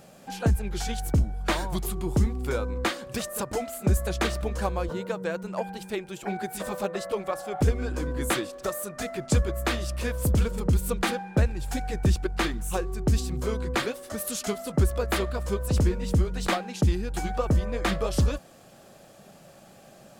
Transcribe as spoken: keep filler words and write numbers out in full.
Steins im Geschichtsbuch, wozu berühmt werden. Dich zerbumsen ist der Stichpunkt, Kammerjäger werden auch nicht Fame durch Ungezieferverdichtung. Was für Pimmel im Gesicht, das sind dicke Gibbets, die ich kiff. Spliffe bis zum Tipp, wenn ich ficke dich mit links. Halte dich im Würgegriff, bis du stirbst, du bist bei circa vierzig. Bin ich würdig, Mann, ich steh hier drüber wie ne Überschrift.